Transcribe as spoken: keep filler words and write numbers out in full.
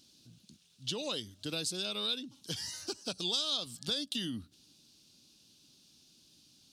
Joy. Did I say that already? Love. Thank you.